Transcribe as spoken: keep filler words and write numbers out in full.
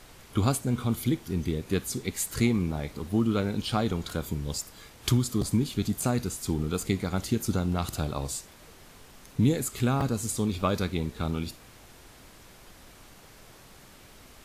Du hast einen Konflikt in dir, der zu Extremen neigt, obwohl du deine Entscheidung treffen musst. Tust du es nicht, wird die Zeit es tun und das geht garantiert zu deinem Nachteil aus. Mir ist klar, dass es so nicht weitergehen kann und ich